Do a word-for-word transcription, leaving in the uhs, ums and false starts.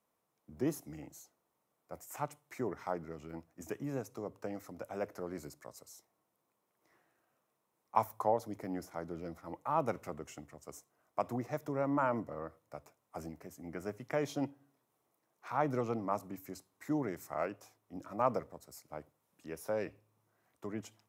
This means that such pure hydrogen is the easiest to obtain from the electrolysis process. Of course, we can use hydrogen from other production processes, but we have to remember that, as in case in gasification, hydrogen must be first purified in another process, like P S A, to reach